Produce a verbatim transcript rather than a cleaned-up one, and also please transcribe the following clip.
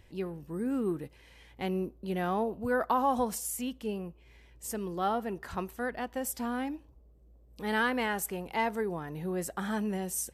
you're rude. And, you know, we're all seeking some love and comfort at this time. And I'm asking everyone who is on this